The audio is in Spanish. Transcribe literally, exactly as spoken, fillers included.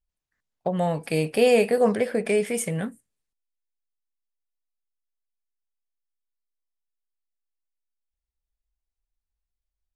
Como que qué, qué complejo y qué difícil, ¿no?